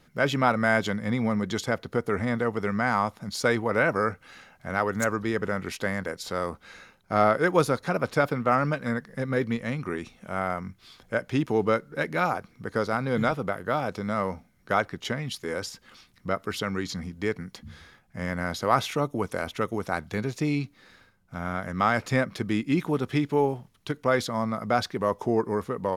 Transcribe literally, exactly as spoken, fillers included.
As you might imagine, anyone would just have to put their hand over their mouth and say whatever, and I would never be able to understand it. So uh, it was a kind of a tough environment, and it, it made me angry um, at people, but at God, because I knew enough about God to know God could change this, but for some reason he didn't. And uh, so I struggled with that. I struggled with identity, uh, and my attempt to be equal to people took place on a basketball court or a football